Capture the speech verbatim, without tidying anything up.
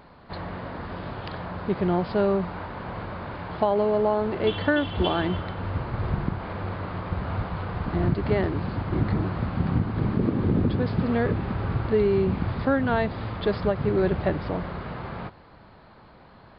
You can also follow along a curved line. And again, you can twist the, ner the fur knife just like you would a pencil.